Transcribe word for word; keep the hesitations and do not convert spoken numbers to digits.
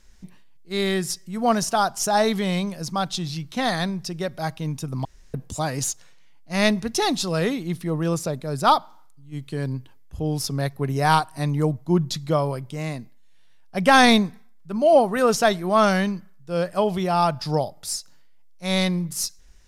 is you want to start saving as much as you can to get back into the marketplace. And potentially, if your real estate goes up, you can pull some equity out and you're good to go again. Again, the more real estate you own, the L V R drops. And